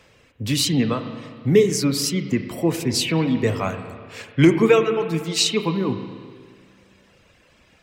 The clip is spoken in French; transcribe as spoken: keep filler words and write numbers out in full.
du cinéma, mais aussi des professions libérales. Le gouvernement de Vichy remet au